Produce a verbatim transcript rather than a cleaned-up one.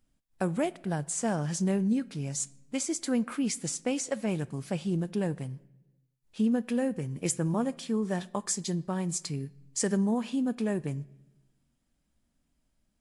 A red blood cell has no nucleus. This is to increase the space available for hemoglobin. Hemoglobin is the molecule that oxygen binds to, so the more hemoglobin